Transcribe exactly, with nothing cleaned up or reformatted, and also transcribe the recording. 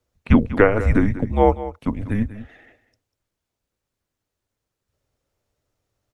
kiểu cá gì đấy cũng ngon, kiểu như thế.